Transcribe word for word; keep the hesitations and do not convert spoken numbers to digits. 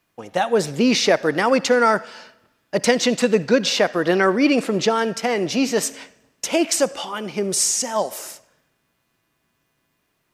That was the shepherd. Now we turn our attention to the good shepherd. In our reading from John ten, Jesus takes upon himself